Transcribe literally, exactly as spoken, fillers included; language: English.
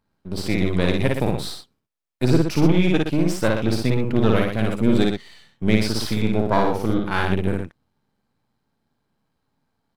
the stadium wearing headphones. Is it truly the case that listening to the right kind of music makes us feel more powerful and independent?